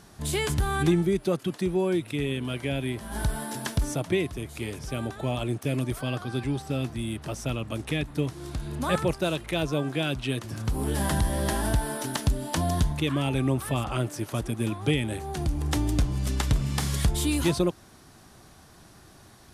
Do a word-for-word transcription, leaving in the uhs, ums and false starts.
L'invito a tutti voi che magari sapete che siamo qua all'interno di Fare la Cosa Giusta, di passare al banchetto e portare a casa un gadget che male non fa, anzi fate del bene. Io sono